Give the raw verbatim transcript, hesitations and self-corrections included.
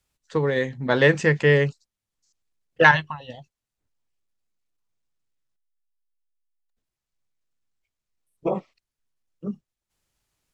sobre Valencia, ¿qué, qué hay por allá?